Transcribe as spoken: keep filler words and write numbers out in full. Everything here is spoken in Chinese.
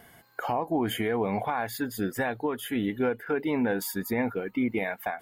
考古学文化是指在过去一个特定的时间和地点反